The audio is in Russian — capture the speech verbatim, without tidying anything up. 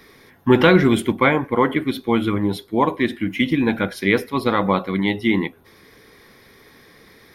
Мы также выступаем против использования спорта исключительно как средства зарабатывания денег.